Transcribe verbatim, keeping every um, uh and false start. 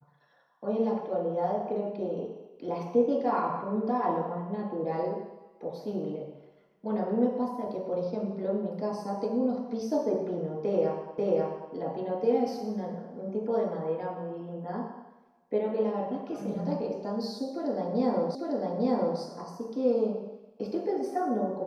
Hoy en la actualidad creo que la estética apunta a lo más natural posible. Bueno, a mí me pasa que, por ejemplo, en mi casa tengo unos pisos de pinotea, tea. La pinotea es una- un tipo de madera muy linda, pero que la verdad es que se nota que están súper dañados, súper dañados. Así que estoy pensando en